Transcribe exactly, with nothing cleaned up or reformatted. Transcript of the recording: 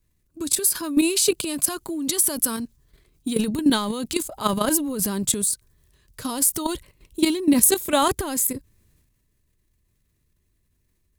بہٕ چھس ہمیشہٕ کینژھا کوٗنجس اژان ییٚلہ بہٕ ناوٲقف آواز بوزان چھس، خاص طور ییٚلہ نصف راتھ آسہ۔